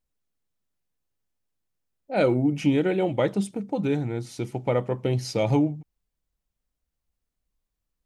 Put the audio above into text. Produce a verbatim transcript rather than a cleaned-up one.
É, o dinheiro ele é um baita superpoder, né? Se você for parar pra pensar, o